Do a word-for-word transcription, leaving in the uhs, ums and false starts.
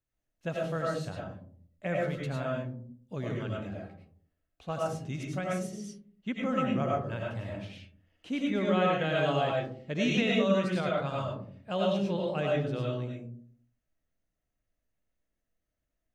The first time, every time, or your money back. Plus, at these prices, you're burning rubber, not cash. Keep your ride or die alive at ebay motors dot com. Eligible items only.